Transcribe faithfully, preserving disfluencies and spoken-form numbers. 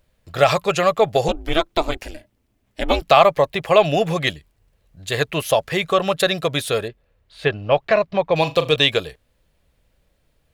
ଗ୍ରାହକ ଜଣକ ବହୁତ ବିରକ୍ତ ହୋଇଥିଲେ, ଏବଂ ତା'ର ପ୍ରତିଫଳ ମୁଁ ଭୋଗିଲି, ଯେହେତୁ ସଫେଇ କର୍ମଚାରୀଙ୍କ ବିଷୟରେ ସେ ନକାରାତ୍ମକ ମନ୍ତବ୍ୟ ଦେଇଗଲେ।